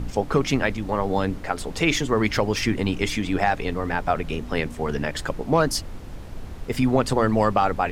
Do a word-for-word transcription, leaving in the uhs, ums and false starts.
full coaching. I do one-on-one consultations where we troubleshoot any issues you have and or map out a game plan for the next couple of months. If you want to learn more about a body